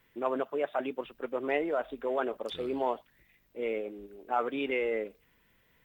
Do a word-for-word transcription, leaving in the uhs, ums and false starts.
no, no podía salir por sus propios medios, así que bueno, procedimos eh, a abrir... Eh,